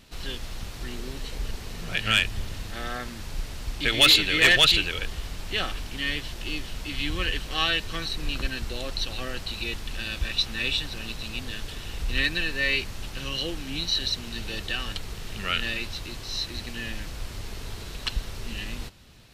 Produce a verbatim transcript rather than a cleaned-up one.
to relaunch it. Right, right. Um, if it wants to do it, it wants to do it. Yeah, you know, if if if you would, if I constantly gonna dart Sahara to get uh, vaccinations or anything in there, you know, at the end of the day, her whole immune system is gonna go down. Right. You know, it's it's it's gonna, you know.